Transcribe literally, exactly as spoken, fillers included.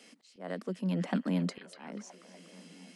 she added, looking intently into his eyes.